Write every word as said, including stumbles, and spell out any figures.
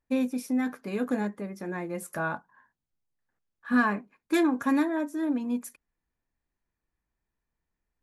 提示しなくてよくなってるじゃないですか。はい。でも必ず身につけ